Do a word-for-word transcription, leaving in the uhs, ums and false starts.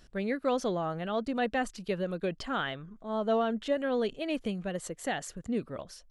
Bring your girls along and I'll do my best to give them a good time, although I'm generally anything but a success with new girls.